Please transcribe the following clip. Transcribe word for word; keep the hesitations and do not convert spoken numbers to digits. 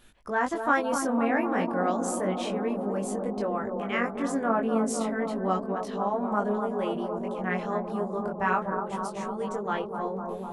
"Glad to find you so merry, my girls," said a cheery voice at the door, and actors and audience turned to welcome a tall, motherly lady with a "Can I help you?" look about her, which was truly delightful.